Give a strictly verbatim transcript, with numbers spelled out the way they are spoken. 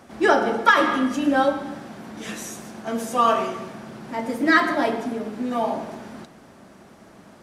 You have been fighting, Gino. Yes, I'm sorry. That is not like you. No.